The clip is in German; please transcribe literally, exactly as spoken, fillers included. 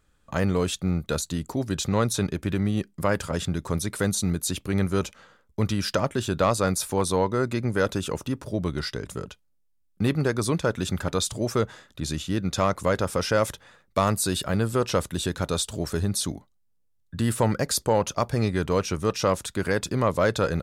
Einleuchten, dass die Covid neunzehn Epidemie weitreichende Konsequenzen mit sich bringen wird und die staatliche Daseinsvorsorge gegenwärtig auf die Probe gestellt wird. Neben der gesundheitlichen Katastrophe, die sich jeden Tag weiter verschärft, bahnt sich eine wirtschaftliche Katastrophe hinzu. Die vom Export abhängige deutsche Wirtschaft gerät immer weiter in